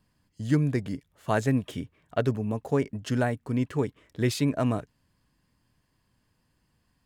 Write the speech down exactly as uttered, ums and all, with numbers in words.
ꯌꯨꯝꯗꯒꯤ ꯐꯥꯖꯤꯟꯈꯤ ꯑꯗꯨꯕꯨ ꯃꯈꯣꯏ ꯖꯨꯂꯥꯏ ꯀꯨꯟꯅꯤꯊꯣꯏ, ꯂꯤꯁꯤꯡ ꯑꯃ